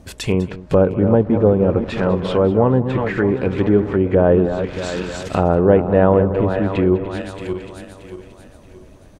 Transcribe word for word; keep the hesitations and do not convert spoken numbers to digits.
fifteenth, but we might be going out of town, so I wanted to create a video for you guys uh, right now in case we do.